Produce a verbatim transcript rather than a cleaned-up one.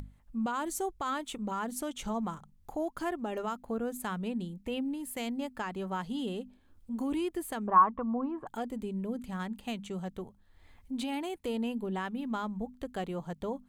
બારસો પાંચ બારસો છમાં ખોખર બળવાખોરો સામેની તેમની સૈન્ય કાર્યવાહીએ ઘુરિદ સમ્રાટ મુઇઝ અદ દીનનું ધ્યાન ખેંચ્યું હતું, જેણે તેને ગુલામીમાં મુક્ત કર્યો હતો